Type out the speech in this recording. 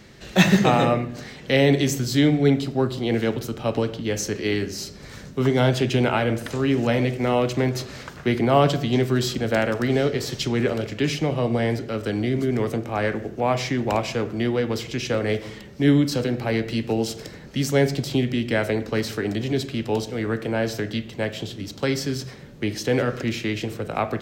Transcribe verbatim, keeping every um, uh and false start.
um, and is the Zoom link working and available to the public? Yes, it is. Moving on to agenda item three, land acknowledgement. We acknowledge that the University of Nevada, Reno is situated on the traditional homelands of the Numu, Northern Paiute, Washoe, Washoe, Niue, Western Shoshone, Nuwu, Southern Paiute peoples. These lands continue to be a gathering place for Indigenous peoples, and we recognize their deep connections to these places. We extend our appreciation for the opportunity